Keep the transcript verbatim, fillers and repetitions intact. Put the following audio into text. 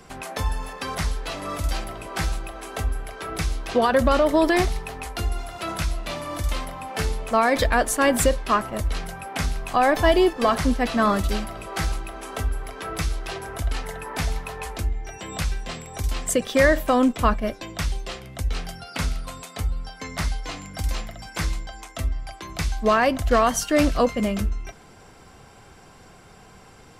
Water bottle holder. Large outside zip pocket. R F I D blocking technology. Secure phone pocket. Wide drawstring opening.